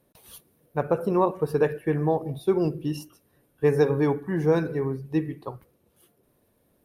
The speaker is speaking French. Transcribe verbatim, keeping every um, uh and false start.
La patinoire possède actuellement une seconde piste, réservée aux plus jeunes et aux débutants.